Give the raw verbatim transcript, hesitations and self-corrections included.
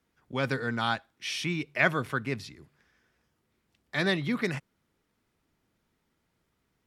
whether or not she ever forgives you. And then you can